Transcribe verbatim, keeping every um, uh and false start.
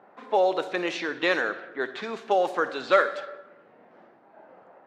full to finish your dinner. You're too full for dessert.